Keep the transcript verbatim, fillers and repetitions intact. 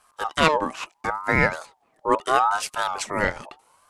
an ambush appears within this famous world.